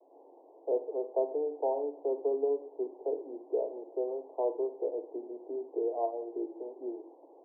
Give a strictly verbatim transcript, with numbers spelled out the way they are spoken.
As a starting point, travelers should check if their insurance covers the activities they are engaging in.